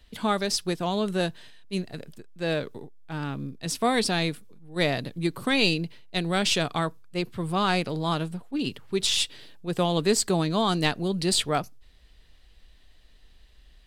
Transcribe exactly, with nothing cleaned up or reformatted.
harvest with all of the, I mean, the um, as far as I've read, Ukraine and Russia are they provide a lot of the wheat, which with all of this going on, that will disrupt